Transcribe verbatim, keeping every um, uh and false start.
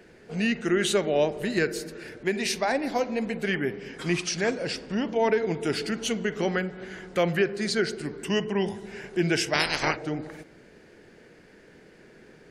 nie größer war wie jetzt. Wenn die schweinehaltenden Betriebe nicht schnell eine spürbare Unterstützung bekommen, dann wird dieser Strukturbruch in der Schweinehaltung